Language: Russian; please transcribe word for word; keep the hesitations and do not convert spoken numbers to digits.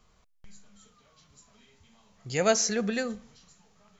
я вас люблю